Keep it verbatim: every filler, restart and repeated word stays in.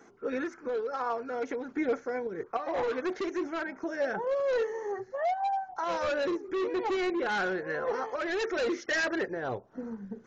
Look at this. Oh no, she was beating a friend with it. Oh, the kitchen's running clear. Oh, he's beating the candy out of it now. Oh, look at this lady stabbing it now.